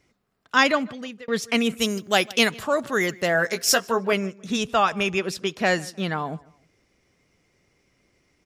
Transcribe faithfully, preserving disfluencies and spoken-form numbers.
I don't believe there was anything, like, inappropriate there, except for when he thought maybe it was because, you know,